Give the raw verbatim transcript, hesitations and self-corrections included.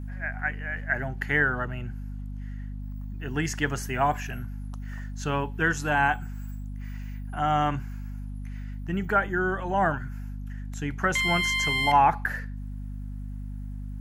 I, I, I don't care. I mean, at least give us the option. So there's that. Um, then you've got your alarm. So you press once to lock.